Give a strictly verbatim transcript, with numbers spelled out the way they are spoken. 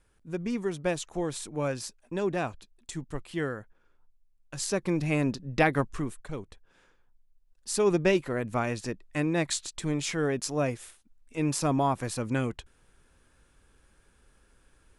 The beaver's best course was, no doubt, to procure a second-hand dagger-proof coat. So the baker advised it, and next to ensure its life in some office of note.